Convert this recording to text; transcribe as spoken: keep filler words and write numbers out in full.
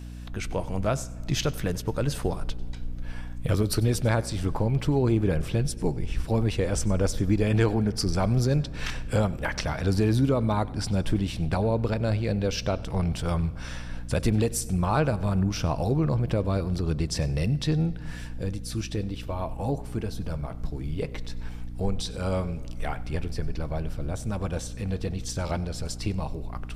gesprochen und was die Stadt Flensburg alles vorhat. Ja, so zunächst mal herzlich willkommen, Turo, hier wieder in Flensburg. Ich freue mich ja erstmal, dass wir wieder in der Runde zusammen sind. Ähm, ja klar, also der Südermarkt ist natürlich ein Dauerbrenner hier in der Stadt und ähm, seit dem letzten Mal, da war Nusha Aubel noch mit dabei, unsere Dezernentin, äh, die zuständig war auch für das Südermarkt-Projekt. Und ähm, ja, die hat uns ja mittlerweile verlassen, aber das ändert ja nichts daran, dass das Thema hochaktuell ist.